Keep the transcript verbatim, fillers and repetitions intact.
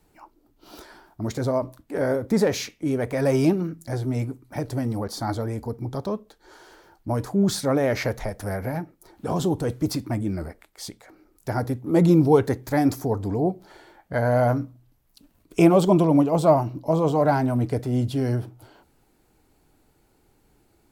Ja. Most ez a tízes évek elején ez még hetvennyolc százalékot mutatott, majd húszra leesett hetvenre, de azóta egy picit megint növekszik. Tehát itt megint volt egy trendforduló. Én azt gondolom, hogy az a, az, az arány, amiket így